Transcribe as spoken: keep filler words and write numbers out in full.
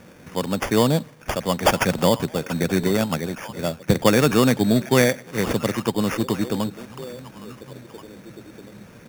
formazione, è stato anche sacerdote, poi ha cambiato idea, magari era, per quale ragione, comunque è soprattutto conosciuto Vito Mancuso.